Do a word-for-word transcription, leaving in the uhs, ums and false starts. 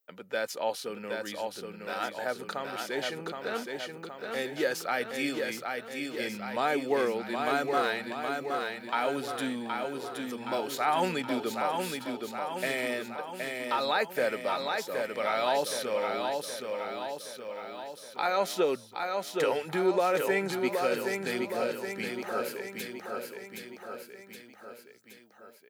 But that's also no that's reason also to no not reason have a conversation with them. And yes, ideally, yes, ideally, in my world, in my mind, in my mind, I always do, I always do the most. I only do the most. I only do the most. And and I like that about myself. But I also, I also, I also, I also, I also don't do a lot of things because they will be perfect. Be perfect. Be perfect. Be perfect. Be perfect.